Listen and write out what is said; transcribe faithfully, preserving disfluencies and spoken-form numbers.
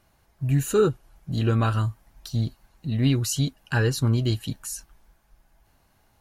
Du feu! dit le marin, qui, lui aussi, avait son idée fixe.